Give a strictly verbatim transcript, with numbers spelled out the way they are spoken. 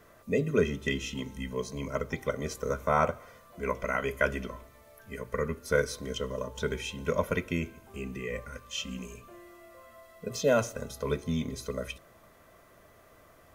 Nejdůležitějším vývozním artiklem města Zafar bylo právě kadidlo. Jeho produkce směřovala především do Afriky, Indie a Číny. Ve třináctém století město navštívilo